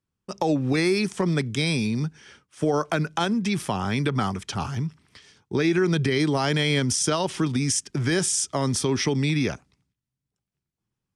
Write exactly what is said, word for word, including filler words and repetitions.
away from the game for an undefined amount of time. Later in the day, Laine himself released this on social media.